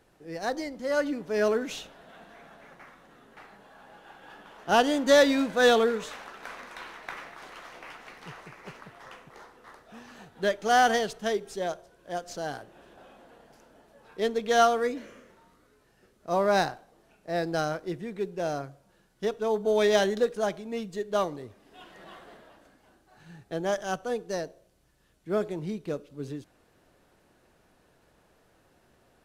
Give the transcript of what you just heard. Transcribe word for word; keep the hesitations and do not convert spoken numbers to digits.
I didn't tell you fellers. I didn't tell you fellers that Clyde has tapes out outside in the gallery. All right. And uh, if you could uh, help the old boy out, he looks like he needs it, don't he? And I, I think that Drunken Hiccups was his